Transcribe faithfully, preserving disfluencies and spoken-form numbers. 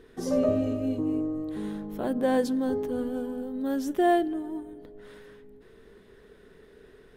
Φαντάσματα μας δένουν